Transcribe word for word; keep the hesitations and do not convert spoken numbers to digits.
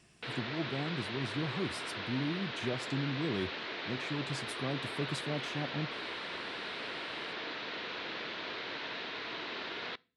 The War Band, as well as your hosts, Blue, Justin, and Willie. Make sure to subscribe to Focus Fire Chat on